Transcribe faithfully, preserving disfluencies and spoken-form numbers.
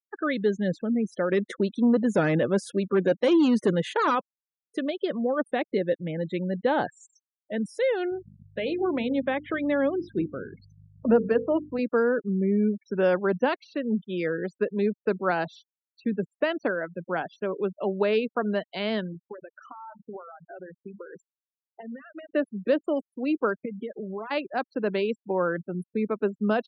bakery business when they started tweaking the design of a sweeper that they used in the shop to make it more effective at managing the dust. And soon, they were manufacturing their own sweepers. The Bissell sweeper moved the reduction gears that moved the brush to the center of the brush. So it was away from the ends where the cogs were on other sweepers. And that meant this Bissell sweeper could get right up to the baseboards and sweep up as much